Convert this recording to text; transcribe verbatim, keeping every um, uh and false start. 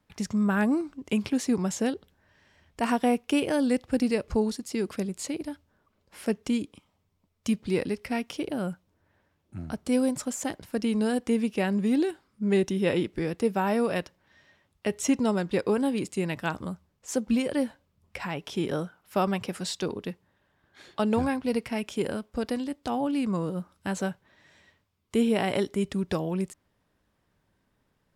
faktisk mange, inklusiv mig selv, der har reageret lidt på de der positive kvaliteter, fordi de bliver lidt karikerede. Mm. Og det er jo interessant, fordi noget af det, vi gerne ville med de her e-bøger, det var jo, at, at tit, når man bliver undervist i enagrammet, så bliver det karikeret, for at man kan forstå det. Og nogle ja. gange bliver det karikeret på den lidt dårlige måde. Altså, det her er alt det, du er dårligt.